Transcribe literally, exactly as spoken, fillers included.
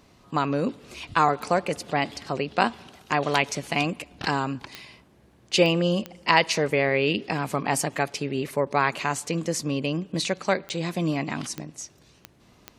Mamu. Our clerk is Brent Halipa. I would like to thank um, Jamie Atcherberry uh, from S F Gov T V for broadcasting this meeting. Mister Clerk, do you have any announcements?